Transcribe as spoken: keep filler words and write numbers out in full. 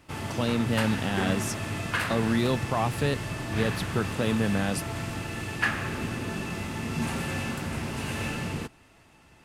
proclaim him as a real prophet. We had to proclaim him as